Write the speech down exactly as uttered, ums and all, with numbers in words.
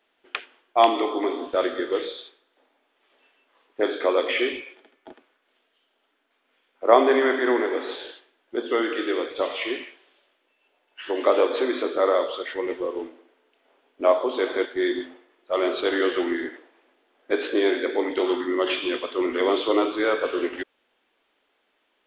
ამ დოკუმენტის დარიგებას ეს ქალაქში რამდენიმე პიროვნებას მეწვევი კიდევაც სახში რომ გადავცე ვისაც არა აქვს საშუალება რომ ნახოს ერთ-ერთი ძალიან სერიოზული მეცნიერი და პოლიტოლოგი მიმაჩნია ბატონი ლევან სვანაძეა ბატონი